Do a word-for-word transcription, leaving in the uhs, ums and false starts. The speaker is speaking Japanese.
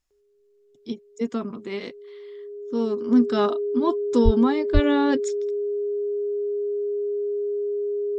言ってたので、そう、なんか、もっと前からちょっと